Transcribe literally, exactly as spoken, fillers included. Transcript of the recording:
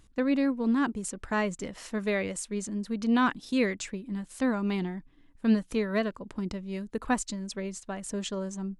The reader will not be surprised if, for various reasons, we did not here treat in a thorough manner, from the theoretical point of view, the questions raised by socialism.